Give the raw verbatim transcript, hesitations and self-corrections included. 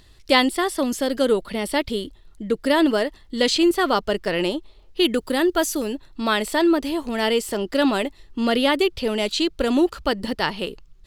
त्यांचा संसर्ग रोखण्यासाठी डुकरांवर लशींचा वापर करणे ही डुकरांपासून माणसांमध्ये होणारे संक्रमण मर्यादित ठेवण्याची प्रमुख पद्धत आहे.